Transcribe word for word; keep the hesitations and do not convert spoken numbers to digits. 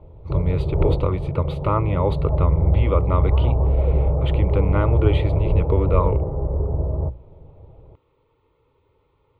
v tom mieste, postaviť si tam stany a ostať tam bývať na veky, až kým ten najmúdrejší z nich nepovedal: